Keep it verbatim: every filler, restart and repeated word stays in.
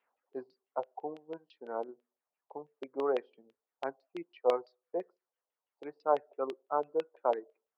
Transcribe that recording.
is a conventional configuration and features fixed, recycle, and the carriage.